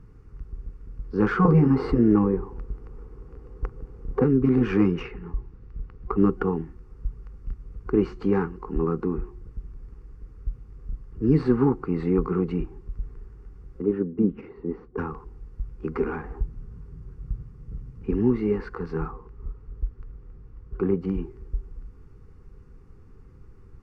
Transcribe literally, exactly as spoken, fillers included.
Зашел я на Сенную. Там били женщину кнутом, крестьянку молодую. Ни звука из ее груди, лишь бич свистал, играя. И музе я сказал: гляди,